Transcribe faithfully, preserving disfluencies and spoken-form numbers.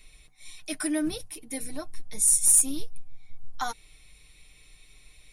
Economic development is C.